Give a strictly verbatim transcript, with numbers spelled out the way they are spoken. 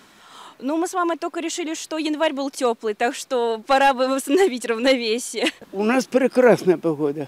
Ну, мы с мамой только решили, что январь был теплый, так что пора бы восстановить равновесие. У нас прекрасная погода.